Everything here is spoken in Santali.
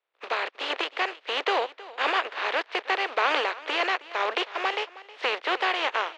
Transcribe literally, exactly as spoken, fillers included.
ᱵᱟᱹᱲᱛᱤ ᱤᱫᱤᱜ ᱠᱟᱱ ᱯᱷᱤ ᱫᱚ ᱟᱢᱟᱜ ᱜᱷᱟᱨᱚᱸᱡᱽ ᱪᱮᱛᱟᱱ ᱨᱮ ᱵᱟᱝ ᱞᱟᱹᱠᱛᱤᱭᱟᱱᱟᱜ ᱠᱟᱹᱣᱰᱤ ᱦᱟᱢᱟᱞᱮ ᱥᱤᱨᱡᱟᱹᱣ ᱫᱟᱲᱮᱭᱟᱜᱼᱟ।